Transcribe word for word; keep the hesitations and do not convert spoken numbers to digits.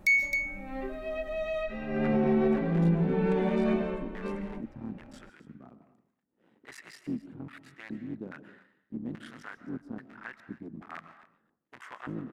Es ist die Kraft der Lieder, die Menschen seit Urzeiten Halt gegeben haben und vor allem